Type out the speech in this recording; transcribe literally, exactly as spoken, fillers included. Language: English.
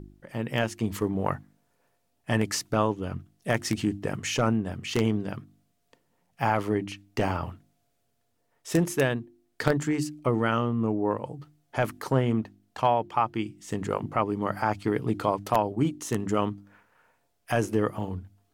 and asking for more, and expel them, execute them, shun them, shame them. Average down. Since then, countries around the world have claimed tall poppy syndrome, probably more accurately called tall wheat syndrome, as their own.